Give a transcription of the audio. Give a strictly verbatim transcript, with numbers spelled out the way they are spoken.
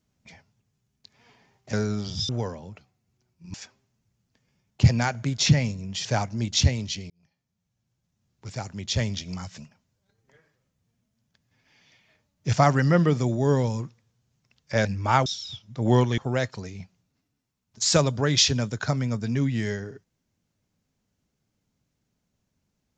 As the world cannot be changed without me changing, without me changing my thing. If I remember the world and my the worldly correctly, the celebration of the coming of the new year